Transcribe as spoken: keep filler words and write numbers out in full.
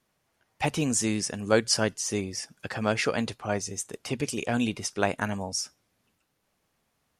Petting zoos and roadside zoos are commercial enterprises that typically only display animals.